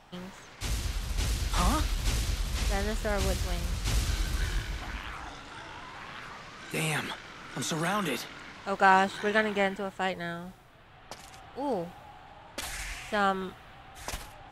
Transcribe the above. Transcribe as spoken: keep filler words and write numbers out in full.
Huh? Venusaur with wings. Damn, I'm surrounded. Oh gosh, we're gonna get into a fight now. Ooh. Some